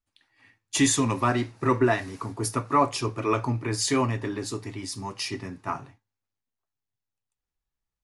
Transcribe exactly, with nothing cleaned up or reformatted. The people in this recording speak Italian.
Ci sono vari problemi con questo approccio per la comprensione dell'esoterismo occidentale.